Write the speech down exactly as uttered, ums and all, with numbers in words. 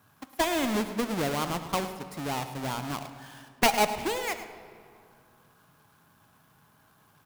I'm saying this video, I'm going to post it to y'all so y'all know. But apparently,